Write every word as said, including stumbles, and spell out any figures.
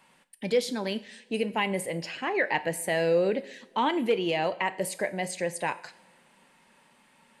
Additionally, you can find this entire episode on video at the script mistress dot com.